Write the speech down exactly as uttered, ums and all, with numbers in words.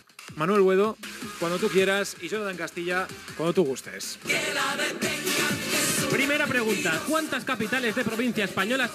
Manuel Buedo, cuando tú quieras, y Jonathan Castilla, cuando tú gustes. Primera pregunta, ¿cuántas capitales de provincia españolas